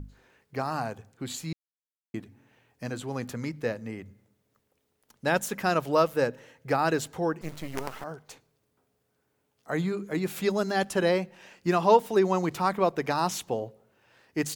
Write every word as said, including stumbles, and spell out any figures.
God who sees need and is willing to meet that need. That's the kind of love that God has poured into your heart. Are you, are you feeling that today? You know, hopefully when we talk about the gospel, it's